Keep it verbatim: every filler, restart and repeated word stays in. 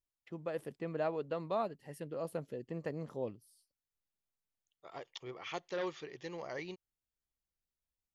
شوف بقى الفرقتين بيلعبوا قدام بعض، تحس ان دول اصلا فرقتين تانيين خالص. بيبقى حتى لو الفرقتين واقعين